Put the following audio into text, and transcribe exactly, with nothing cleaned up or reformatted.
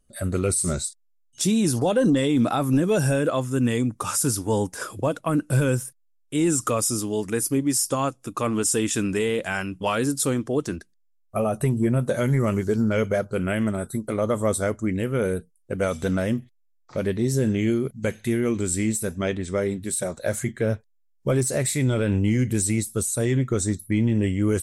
and the listeners. Geez, what a name. I've never heard of the name Goss's World. What on earth is Goss's World? Let's maybe start the conversation there. And why is it so important? Well, I think you're not the only one who didn't know about the name. And I think a lot of us hope we never heard about the name. But it is a new bacterial disease that made its way into South Africa. Well, it's actually not a new disease per se, because it's been in the U S